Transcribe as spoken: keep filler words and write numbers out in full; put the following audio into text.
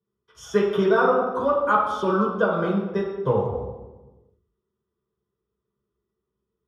Se quedaron con absolutamente todo.